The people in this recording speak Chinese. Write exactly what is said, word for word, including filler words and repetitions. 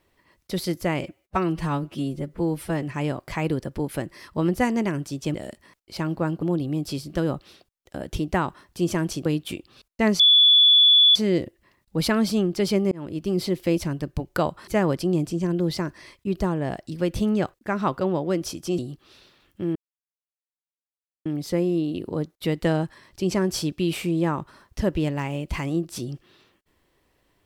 就是在棒头鸡的部分还有开颅的部分，我们在那两集节目的相关节目里面其实都有呃提到进香期规矩，但是是我相信这些内容一定是非常的不够。在我今年进香路上遇到了一位听友，刚好跟我问起进香期，嗯嗯，所以我觉得进香期必须要特别来谈一集。